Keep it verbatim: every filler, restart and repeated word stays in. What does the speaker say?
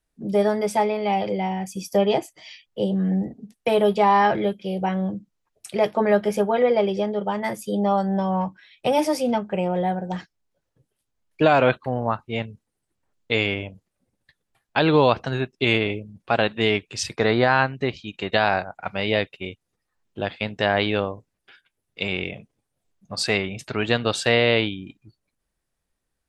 de dónde salen la- las historias, em, pero ya lo que van, la- como lo que se vuelve la leyenda urbana, sí, no, no, en eso sí no creo, la verdad. Claro, es como más bien eh, algo bastante eh, para de que se creía antes y que ya a medida que la gente ha ido, eh, no sé, instruyéndose